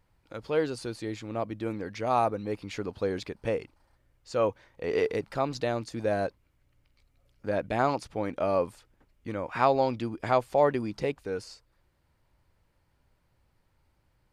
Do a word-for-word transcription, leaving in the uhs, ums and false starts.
a players' association will not be doing their job and making sure the players get paid. So it, it comes down to that that balance point of, you know, how long do how far do we take this